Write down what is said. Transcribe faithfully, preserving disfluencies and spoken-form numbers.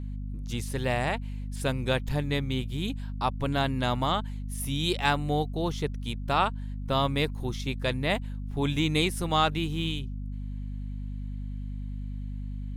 जिसलै संगठन ने मिगी अपना नमां सी ऐम्म ओ घोशत कीता तां में खुशी कन्नै फुल्ली नेईं समाऽ दी ही।